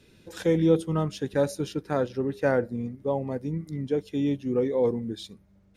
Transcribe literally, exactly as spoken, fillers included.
خیلیاتونم شکستشو تجربه کردین و اومدین اینجا که یه جورایی آروم بشین.